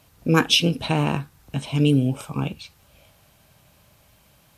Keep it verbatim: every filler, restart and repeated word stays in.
matching pair of hemimorphite.